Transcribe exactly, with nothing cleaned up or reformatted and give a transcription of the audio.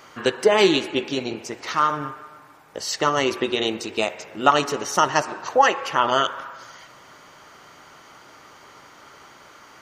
The day is beginning to come. The sky is beginning to get lighter. The sun hasn't quite come up.